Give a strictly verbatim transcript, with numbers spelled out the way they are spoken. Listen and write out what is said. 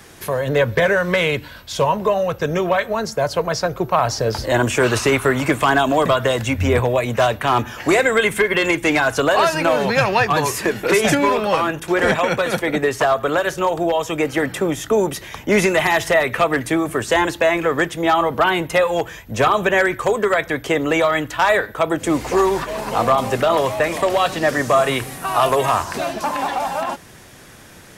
And they're better made, so I'm going with the new white ones. That's what my son Kupa says. And I'm sure the safer. You can find out more about that at G P A Hawaii dot com. We haven't really figured anything out, so let I us know we got a white on Facebook, on Twitter. Help us figure this out. But let us know who also gets your two scoops using the hashtag Cover two for Sam Spangler, Rich Miano, Brian Te'o, John Veneri, co-director Kim Lee, our entire Cover two crew. I'm Ram Tabello. Thanks for watching, everybody. Aloha.